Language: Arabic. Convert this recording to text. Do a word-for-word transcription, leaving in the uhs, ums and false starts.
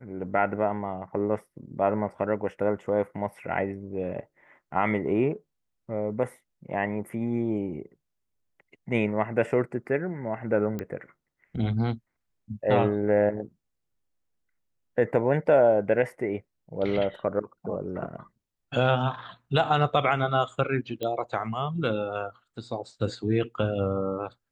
اللي بعد بقى ما خلصت، بعد ما اتخرج واشتغلت شوية في مصر، عايز آه، اعمل ايه. آه، بس يعني في اتنين، واحدة شورت تيرم واحدة لونج تيرم. مهم. اه. ال... طب وانت درست ايه ولا اتخرجت ولا؟ آه، لا، أنا طبعا أنا خريج إدارة أعمال، آه، اختصاص تسويق. آه